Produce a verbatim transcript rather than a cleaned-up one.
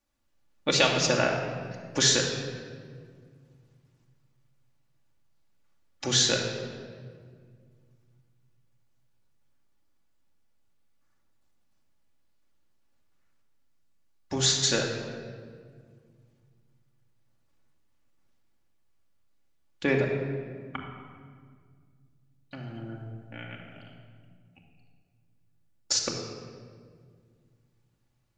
我想不起来了，不是，不是，不是，对的。嗯嗯，是的，